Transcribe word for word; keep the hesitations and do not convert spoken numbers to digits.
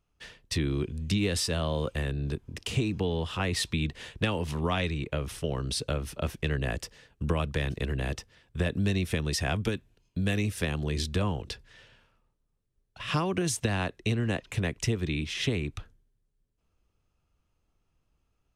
to D S L and cable, high speed, now a variety of forms of, of internet, broadband internet that many families have, but many families don't. How does that internet connectivity shape